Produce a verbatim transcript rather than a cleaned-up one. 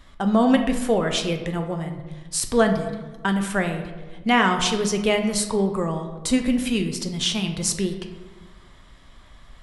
A moment before she had been a woman, splendid, unafraid. Now she was again the schoolgirl, too confused and ashamed to speak.